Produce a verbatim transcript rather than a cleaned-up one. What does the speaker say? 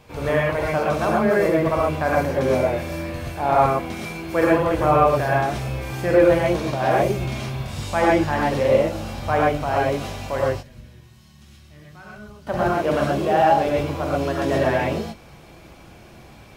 So meron kayong cellphone number, then mapapagkala sa celular. Uh, pwede mo tumawag sa zero nine five, five hundred, five five four seven. Sa mga taga Manila, may may parang Manila line.